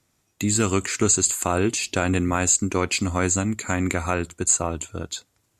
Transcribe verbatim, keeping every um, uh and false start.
Dieser Rückschluss ist falsch, da in den meisten deutschen Häusern kein Gehalt bezahlt wird.